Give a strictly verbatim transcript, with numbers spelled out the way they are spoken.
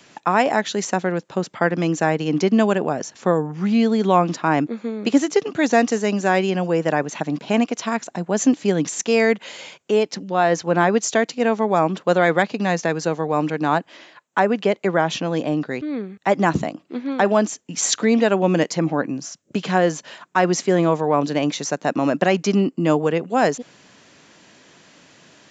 I actually suffered with postpartum anxiety and didn't know what it was for a really long time mm-hmm. because it didn't present as anxiety in a way that I was having panic attacks. I wasn't feeling scared. It was when I would start to get overwhelmed, whether I recognized I was overwhelmed or not, I would get irrationally angry mm. at nothing. Mm-hmm. I once screamed at a woman at Tim Hortons because I was feeling overwhelmed and anxious at that moment, but I didn't know what it was.